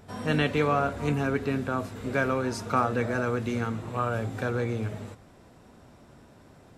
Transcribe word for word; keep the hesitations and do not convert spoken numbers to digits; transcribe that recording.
A native inhabitant of Gallo is called a Galwegian or a Galwegian.